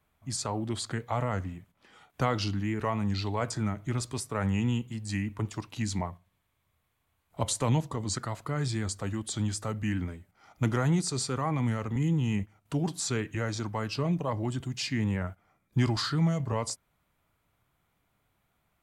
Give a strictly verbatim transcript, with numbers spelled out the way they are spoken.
и Саудовской Аравии. Также для Ирана нежелательно и распространение идей пантюркизма. Обстановка в Закавказье остается нестабильной. На границе с Ираном и Арменией Турция и Азербайджан проводят учения «Нерушимое братство».